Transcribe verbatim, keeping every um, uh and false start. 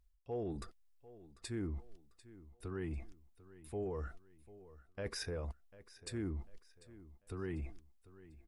hold, two, three, four, exhale, two, three,